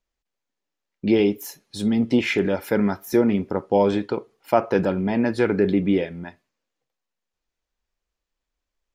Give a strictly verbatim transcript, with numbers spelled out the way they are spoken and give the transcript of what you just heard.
Gates smentisce le affermazioni in proposito fatte dal manager dell'I B M.